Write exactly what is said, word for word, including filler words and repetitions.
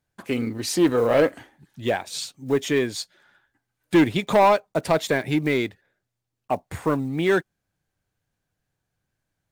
fucking receiver, right? Yes, which is, dude, he caught a touchdown. He made a premier